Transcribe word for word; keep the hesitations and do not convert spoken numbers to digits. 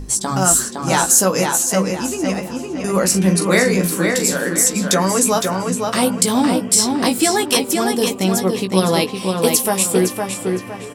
Stance, uh, yeah, so it's yeah, so it, even, yeah, even you are sometimes wary of fruit desserts. You don't always love. Don't always love. I don't. I don't. I feel like it's one of those things where people are like, it's fresh fruit.